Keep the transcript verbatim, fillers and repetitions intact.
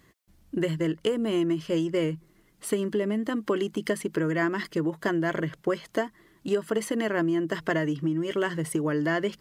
Desde el M M G I D se implementan políticas y programas que buscan dar respuesta y ofrecen herramientas para disminuir las desigualdades